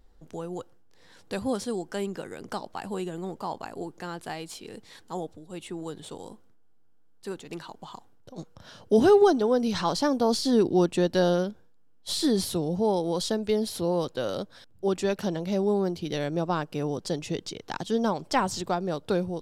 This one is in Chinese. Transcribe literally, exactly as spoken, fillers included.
我不会问。对，或者是我跟一个人告白，或一个人跟我告白，我跟他在一起了，然后我不会去问说这个决定好不好。嗯，我会问的问题好像都是我觉得世俗或我身边所有的我觉得可能可以问问题的人没有办法给我正确解答，就是那种价值观没有对或